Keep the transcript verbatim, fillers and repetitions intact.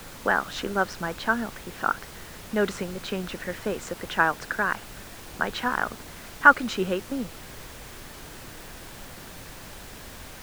Well, she loves my child, he thought, noticing the change of her face at the child's cry. My child? How can she hate me?